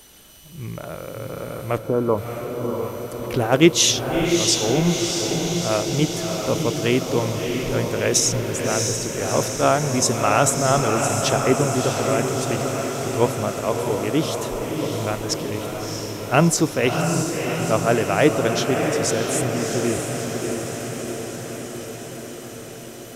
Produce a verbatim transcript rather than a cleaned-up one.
Marcelo Klaric aus Rom mit der Vertretung der Interessen des Landes zu beauftragen, diese Maßnahme oder diese Entscheidung, die der Verwaltungsgericht getroffen hat, auch vor Gericht, vor dem Landesgericht anzufechten und auch alle weiteren Schritte zu setzen, die für die